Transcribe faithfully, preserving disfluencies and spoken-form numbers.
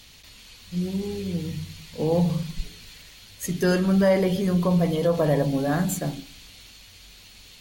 Uh, oh, si todo el mundo ha elegido un compañero para la mudanza.